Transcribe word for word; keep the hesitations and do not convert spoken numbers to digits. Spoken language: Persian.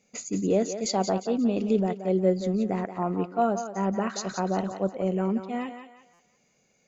سی بی اس که شبکه ملی و تلویزیونی در آمریکاست در بخش خبر خود اعلام کرد